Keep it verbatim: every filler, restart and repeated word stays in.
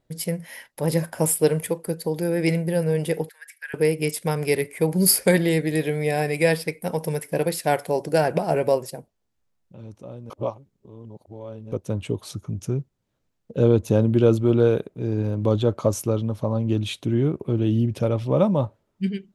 için bacak kaslarım çok kötü oluyor ve benim bir an önce otomatik arabaya geçmem gerekiyor. Bunu söyleyebilirim yani. Gerçekten otomatik araba şart oldu. Galiba araba alacağım. Evet, aynen. Bak, o, o aynen. Zaten çok sıkıntı. Evet, yani biraz böyle e, bacak kaslarını falan geliştiriyor. Öyle iyi bir tarafı var ama Hı hı.